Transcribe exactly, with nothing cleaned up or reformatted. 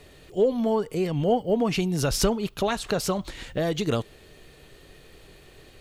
homo, homo, homogeneização e classificação é, de grãos.